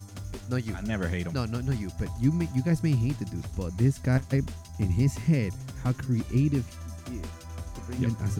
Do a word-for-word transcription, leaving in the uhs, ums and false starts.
Not you. I never hate him. No, no, no, you. But you, may, you guys may hate the dude, but this guy in his head, how creative he is to bring yep. in as